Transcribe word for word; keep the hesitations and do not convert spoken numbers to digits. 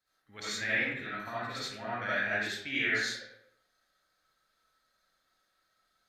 was named in a contest won by Alice Pierce.